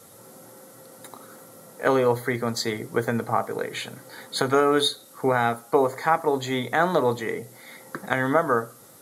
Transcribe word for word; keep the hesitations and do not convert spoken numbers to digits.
allele frequency within the population. So those who have both capital G and little g, and remember,